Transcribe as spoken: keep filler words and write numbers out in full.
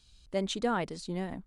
Then she died, as you know.